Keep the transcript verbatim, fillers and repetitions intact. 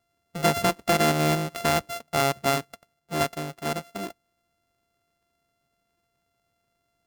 Besok kirimin chat Alfred, makin curhat.